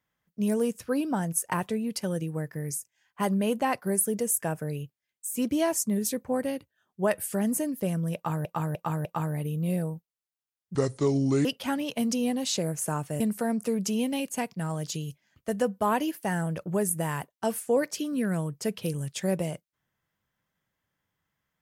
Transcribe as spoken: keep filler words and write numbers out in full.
Nearly three months after utility workers had made that grisly discovery, C B S News reported what friends and family are, are, are already knew. That the Lake County, Indiana Sheriff's Office confirmed through D N A technology that the body found was that of fourteen-year-old Takayla Tribbitt.